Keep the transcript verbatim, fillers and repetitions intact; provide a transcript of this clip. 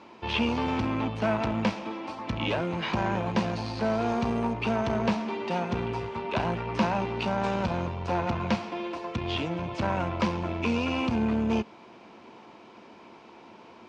Cinta yang hanya sekadar kata-kata, cintaku ini